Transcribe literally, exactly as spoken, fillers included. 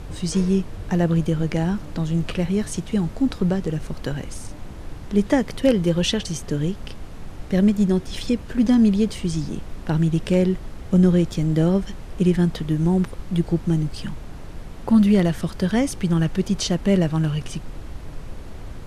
fusillés à l'abri des regards dans une clairière située en contrebas de la forteresse. L'état actuel des recherches historiques permet d'identifier plus d'un millier de fusillés, parmi lesquels Honoré Etienne d'Orve et les vingt-deux membres du groupe Manoukian. Conduits à la forteresse, puis dans la petite chapelle avant leur exécution,